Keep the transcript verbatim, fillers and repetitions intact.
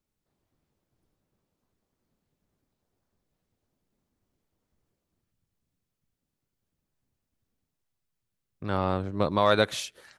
آه، ما ما وعدكش.